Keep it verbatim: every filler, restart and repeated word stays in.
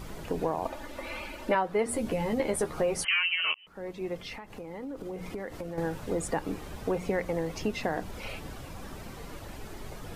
the world. Now this again is a place where I encourage you to check in with your inner wisdom, with your inner teacher.